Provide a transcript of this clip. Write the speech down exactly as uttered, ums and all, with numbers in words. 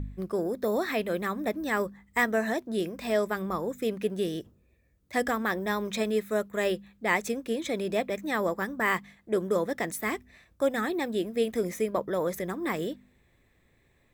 Cũ tố hay nổi nóng đánh nhau, Amber Heard diễn theo văn mẫu phim kinh dị. Thời còn mặn nồng, Jennifer Grey đã chứng kiến Johnny Depp đánh nhau ở quán bar, đụng độ với cảnh sát. Cô nói nam diễn viên thường xuyên bộc lộ sự nóng nảy.